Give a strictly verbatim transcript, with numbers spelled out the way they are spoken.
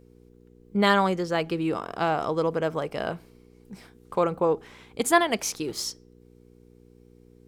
not only does that give you a, a little bit of like a quote unquote, it's not an excuse.